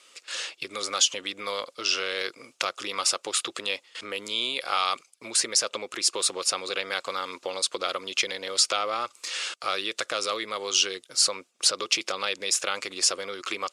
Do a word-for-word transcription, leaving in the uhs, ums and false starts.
Jednoznačne vidno, že tá klíma sa postupne mení a musíme sa tomu prispôsobovať, samozrejme, ako nám poľnohospodárom nič iné neostáva. A je taká zaujímavosť, že som sa dočítal na jednej stránke, kde sa venujú klimatu